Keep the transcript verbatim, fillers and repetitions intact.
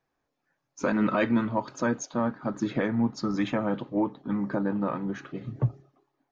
Seinen eigenen Hochzeitstag hat sich Helmut zur Sicherheit rot im Kalender angestrichen.